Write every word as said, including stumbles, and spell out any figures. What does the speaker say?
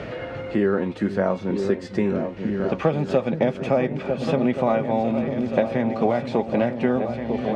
here in two thousand sixteen. The presence of an F-type seventy-five ohm F M coaxial connector